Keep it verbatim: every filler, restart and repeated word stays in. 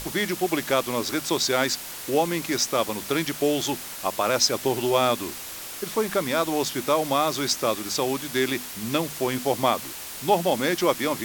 No vídeo publicado nas redes sociais, o homem que estava no trem de pouso aparece atordoado. Ele foi encaminhado ao hospital, mas o estado de saúde dele não foi informado. Normalmente, o avião